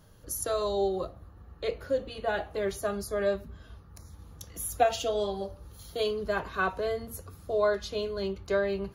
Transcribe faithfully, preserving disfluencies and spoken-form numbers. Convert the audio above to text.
So it could be that there's some sort of special thing that happens for Chainlink during